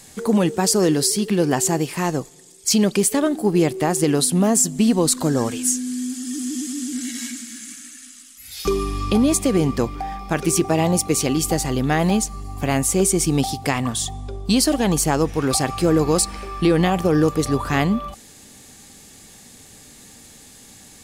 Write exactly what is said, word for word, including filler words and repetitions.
como el paso de los siglos las ha dejado, sino que estaban cubiertas de los más vivos colores. En este evento participarán especialistas alemanes, franceses y mexicanos, y es organizado por los arqueólogos Leonardo López Luján,